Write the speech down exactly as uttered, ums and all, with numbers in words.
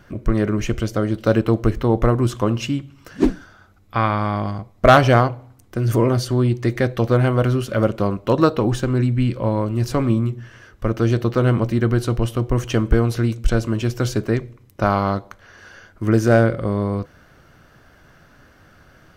úplně jednoduše představit, že tady tou plichtou opravdu skončí. A Praža, ten zvolil na svůj tiket Tottenham versus Everton. Tohle to už se mi líbí o něco míň, protože Tottenham od té doby, co postoupil v Champions League přes Manchester City, tak v lize uh,